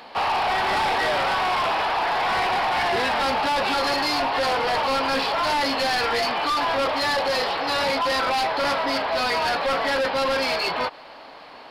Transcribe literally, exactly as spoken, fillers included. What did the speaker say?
Il vantaggio dell'Inter con Schneider, in contropiede Schneider ha trafitto il portiere Pavarini.